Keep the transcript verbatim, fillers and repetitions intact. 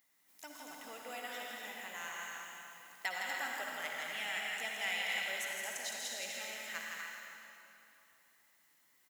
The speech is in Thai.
ต้องขอโทษด้วยนะคะคุณนายธาราแต่ว่าถ้าตามกฎหมายแล้วเนี่ยยังไงทางบริษัทก็จะชดเชยให้ค่ะ